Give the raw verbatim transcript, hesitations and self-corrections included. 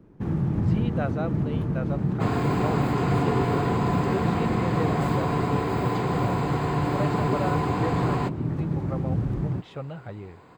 जि दाजाब नै दाजाब थाम फरायसाफोरा बे डिग्री प्रग्रामाव मुं थिसननो हायो।